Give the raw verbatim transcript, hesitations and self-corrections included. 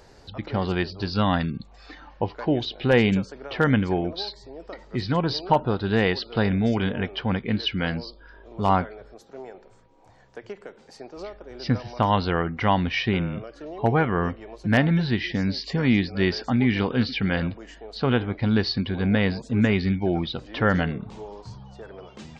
because of its design. Of course, playing Terminvox is not as popular today as playing modern electronic instruments like synthesizer or drum machine. However, many musicians still use this unusual instrument so that we can listen to the amaz amazing voice of Termin.